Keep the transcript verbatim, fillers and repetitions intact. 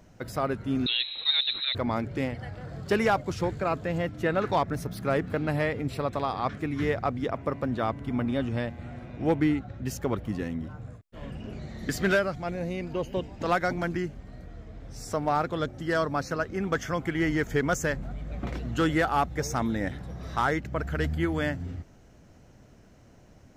साढ़े तीन का मांगते हैं। चलिए आपको शौक कराते हैं, चैनल को आपने सब्सक्राइब करना है। इंशाल्लाह ताला आपके लिए अब ये अपर पंजाब की मंडियां जो हैं वो भी डिस्कवर की जाएंगी। बिस्मिल्लाहिर्रहमानिर्रहीम। दोस्तों, तलागंग मंडी सोमवार को लगती है और माशाल्लाह इन बछड़ों के लिए ये फेमस है जो ये आपके सामने है। हाइट पर खड़े किए हुए हैं,